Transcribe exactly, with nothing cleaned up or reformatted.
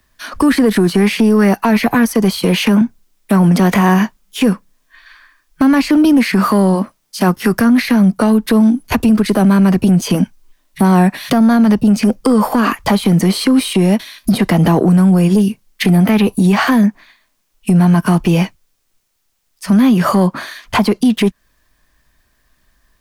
故事的主角是一位二十二岁的学生，让我们叫他 Q。 妈妈生病的时候，小 Q 刚上高中，他并不知道妈妈的病情。然而当妈妈的病情恶化，他选择休学，却感到无能为力，只能带着遗憾与妈妈告别。从那以后，他就一直